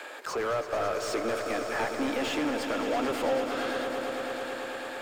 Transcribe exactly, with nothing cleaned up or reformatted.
clear up a significant acne issue, and it's been wonderful.